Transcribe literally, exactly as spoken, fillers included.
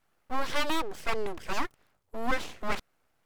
उहाँले भन्नुभयो, वाह वाह।